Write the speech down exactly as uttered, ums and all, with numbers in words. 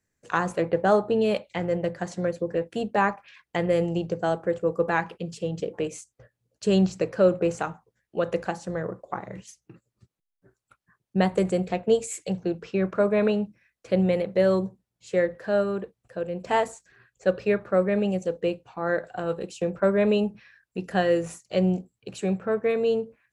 as they're developing it, and then the customers will give feedback, and then the developers will go back and change it based, change the code based off what the customer requires. Methods and techniques include peer programming, ten minute build, shared code, code and tests. So peer programming is a big part of extreme programming, because in extreme programming,